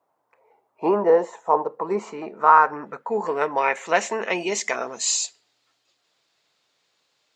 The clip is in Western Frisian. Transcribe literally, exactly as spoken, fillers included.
Hynders fan de polysje waarden bekûgele mei flessen en jiskammers.